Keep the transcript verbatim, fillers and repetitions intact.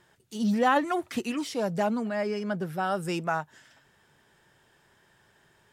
היללנו כאילו שידענו מה יהיה עם הדבר הזה, עם ה...